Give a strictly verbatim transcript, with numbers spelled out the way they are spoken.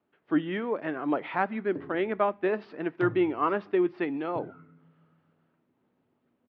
for you, and I'm like, have you been praying about this? And if they're being honest, they would say no.